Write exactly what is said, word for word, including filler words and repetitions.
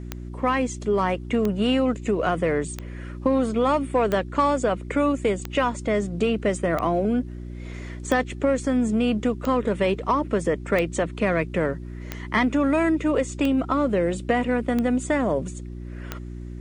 Christ-like to yield to others, whose love for the cause of truth is just as deep as their own. Such persons need to cultivate opposite traits of character, and to learn to esteem others better than themselves.